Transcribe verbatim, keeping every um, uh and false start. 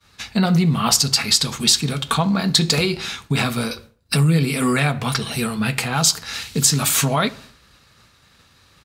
And I'm the master taster of whiskey dot com, and today we have a, a really a rare bottle here on my cask. It's a Laphroaig.